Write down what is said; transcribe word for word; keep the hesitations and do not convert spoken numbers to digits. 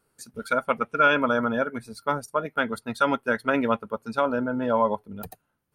Võiksepaks ähvardab teda eemale jäämine järgmisest kahest valikmängust ning samuti jääks mängimata potentsiaalne M M I avakohtumine.